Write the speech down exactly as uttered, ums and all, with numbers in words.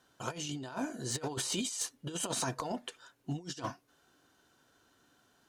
Regina, zéro six, deux cent cinquante, Mougins.